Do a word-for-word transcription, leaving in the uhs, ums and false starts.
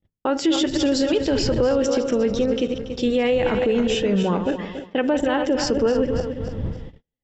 Отже, щоб зрозуміти особливості поведінки тієї або іншої мови, треба знати особливості